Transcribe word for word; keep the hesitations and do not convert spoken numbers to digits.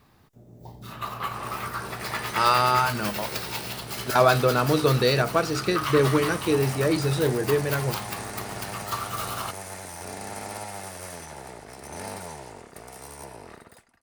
Ah, no. La abandonamos donde era, parce. Es que de buena que desde ahí eso se vuelve mera goma.